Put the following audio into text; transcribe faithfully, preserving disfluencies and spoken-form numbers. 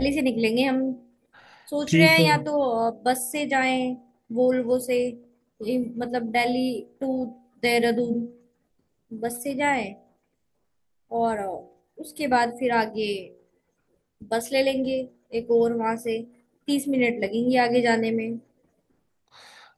दिल्ली से निकलेंगे हम। सोच रहे ठीक हैं है। या तो अ, बस से जाएं, वोल्वो से। ये मतलब दिल्ली टू देहरादून बस से जाएं, और अ, उसके बाद फिर आगे बस ले लेंगे एक और, वहां से तीस मिनट लगेंगे आगे जाने में।